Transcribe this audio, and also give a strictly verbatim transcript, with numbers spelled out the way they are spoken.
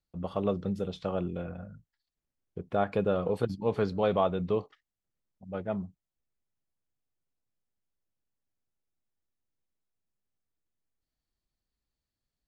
بخلص بنزل اشتغل في بتاع كده، اوفيس اوفيس باي بعد الظهر. بجمع.